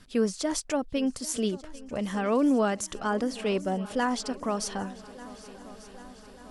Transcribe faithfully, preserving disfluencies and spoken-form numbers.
He was just dropping to sleep when her own words to Aldous Raeburn flashed across her.